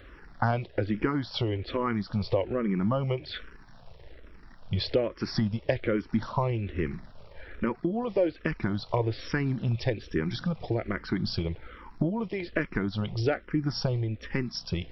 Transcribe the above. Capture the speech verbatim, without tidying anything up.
And as he goes through in time, he's going to start running in a moment, you start to see the echoes behind him. Now all of those echoes are the same intensity. I'm just going to pull that back so we can see them. All of these echoes are exactly the same intensity